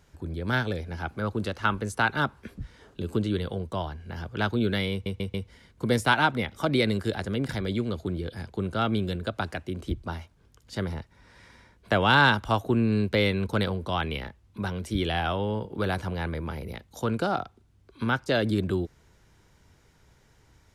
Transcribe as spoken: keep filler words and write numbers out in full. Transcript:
คุณเยอะมากเลยนะครับไม่ว่าคุณจะทำเป็นสตาร์ทอัพหรือคุณจะอยู่ในองค์กรนะครับเวลาคุณอยู่ในคุณเป็นสตาร์ทอัพเนี่ยข้อดีนึงคืออาจจะไม่มีใครมายุ่งกับคุณเยอะฮะคุณก็มีเงินก็ปากกัดตีนถีบไปใช่ไหมฮะแต่ว่าพอคุณเป็นคนในองค์กรเนี่ยบางทีแล้วเวลาทำงานใหม่ๆเนี่ยคนก็มักจะยืนดู